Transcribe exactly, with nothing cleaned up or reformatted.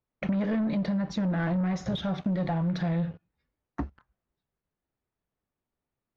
mehreren internationalen Meisterschaften der Damen teil.